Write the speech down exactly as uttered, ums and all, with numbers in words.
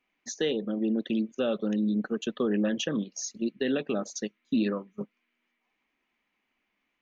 Il sistema viene utilizzato negli incrociatori lanciamissili della classe Kirov.